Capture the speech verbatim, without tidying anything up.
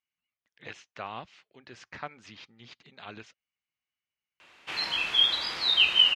Es darf und es kann sich nicht in alles